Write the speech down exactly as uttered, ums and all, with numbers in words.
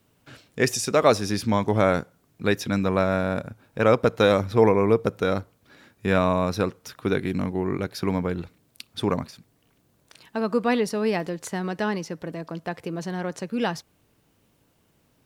Eestisse tagasi, siis ma kohe leidsin endale eraõpetaja, soololaulu õpetaja ja sealt kuidagi nagu läks lumepall suuremaks. Aga kui palju sa hoiad üldse oma Taani sõpradega kontakti? Ma saan aru, et sa külas